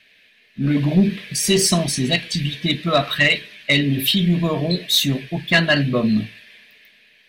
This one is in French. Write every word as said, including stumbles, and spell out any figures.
Le groupe cessant ses activités peu après, elles ne figureront sur aucun album.